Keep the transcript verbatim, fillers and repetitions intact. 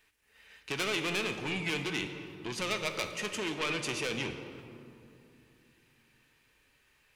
게다가 이번에는 공익위원들이 노사가 각각 최초 요구안을 제시한 이후